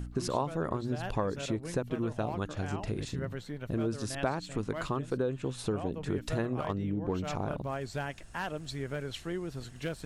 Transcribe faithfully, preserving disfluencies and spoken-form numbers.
This offer on his part she accepted without much hesitation, and was dispatched with a confidential servant to attend on the newborn child. By Zach Adams, the event is free with a suggested